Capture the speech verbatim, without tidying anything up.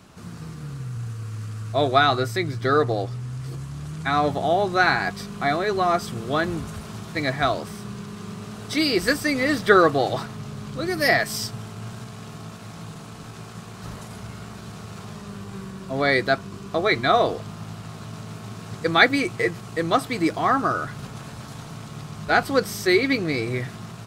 Oh wow, this thing's durable. Out of all that, I only lost one thing of health. Jeez, this thing is durable. Look at this. Oh wait, that... Oh wait, no. It might be... It, it must be the armor. That's what's saving me.